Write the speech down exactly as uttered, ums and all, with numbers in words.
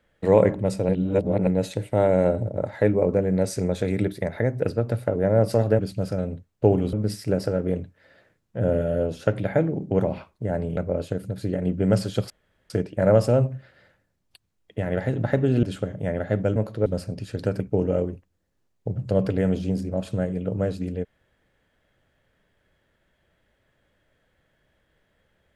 رأيك مثلا اللي أن الناس شايفها حلوة، أو ده للناس المشاهير اللي بت... يعني حاجات أسباب تافهة أوي. يعني أنا صراحة بلبس مثلا بولوز، بلبس لسببين: آه شكل حلو وراحة. يعني أنا بقى شايف نفسي يعني بيمثل شخصيتي. يعني أنا مثلا يعني بحب بحب الجلد شوية. يعني بحب لما كنت بلبس مثلا تيشيرتات البولو أوي، وبنطلونات اللي هي مش جينز دي، معرفش اسمها إيه، القماش دي اللي